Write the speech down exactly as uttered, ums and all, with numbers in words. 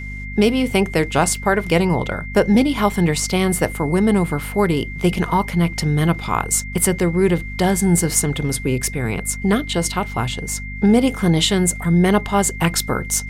Maybe you think they're just part of getting older, but Midi Health understands that for women over forty, they can all connect to menopause. It's at the root of dozens of symptoms we experience, not just hot flashes. Midi clinicians are menopause experts.